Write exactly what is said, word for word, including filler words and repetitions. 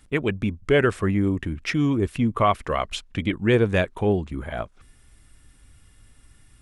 it would be better for you to chew a few cough drops to get rid of that cold you have.